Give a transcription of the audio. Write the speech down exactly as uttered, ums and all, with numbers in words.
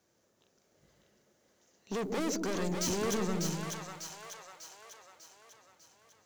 любовь гарантирована.